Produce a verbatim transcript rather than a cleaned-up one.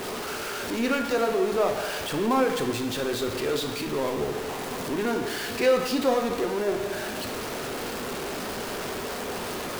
이럴 때라도 우리가 정말 정신 차려서 깨어서 기도하고, 우리는 깨어 기도하기 때문에